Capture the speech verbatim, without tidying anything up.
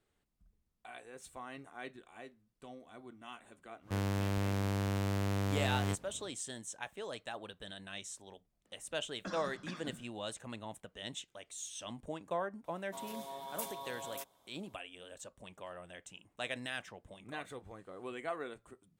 I, that's fine. I, I don't. I would not have gotten rid of him. Yeah, especially since I feel like that would have been a nice little, especially if, or even if he was coming off the bench, like some point guard on their team. I don't think there's like anybody that's a point guard on their team, like a natural point guard. Natural point guard. Well, they got rid of